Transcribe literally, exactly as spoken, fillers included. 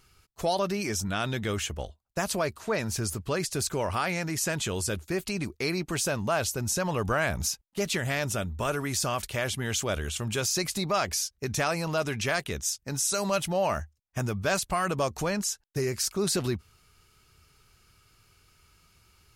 Quality is non-negotiable. That's why Quince is the place to score high-end essentials at fifty to eighty percent less than similar brands. Get your hands on buttery soft cashmere sweaters from just sixty bucks, Italian leather jackets, and so much more. And the best part about Quince, they exclusively